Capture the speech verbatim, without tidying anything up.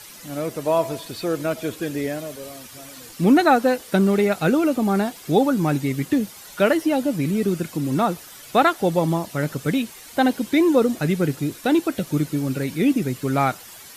முன்னதாக தன்னுடைய அலுவலகமான ஓவல் மாளிகையை விட்டு கடைசியாக வெளியேறுவதற்கு முன்னால் பராக் ஒபாமா வழக்கப்படி தனக்கு பின் வரும் அதிபருக்கு தனிப்பட்ட குறிப்பு ஒன்றை எழுதி வைத்துள்ளார்.